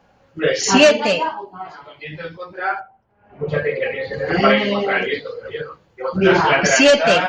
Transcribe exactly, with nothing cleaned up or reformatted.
Siete. Con viento en contra, mucha técnica tienes que tener para encontrar el viento, pero yo no. Siete.